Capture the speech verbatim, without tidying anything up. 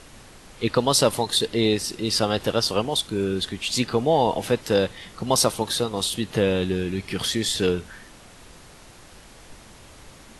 Et comment ça fonctionne, et, et ça m'intéresse vraiment ce que ce que tu dis, comment en fait euh, comment ça fonctionne ensuite euh, le, le cursus euh,